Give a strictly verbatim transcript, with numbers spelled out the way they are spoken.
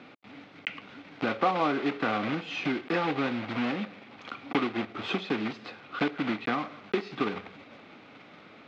La parole est à Monsieur Erwan Binet pour le groupe socialiste, républicain et citoyen.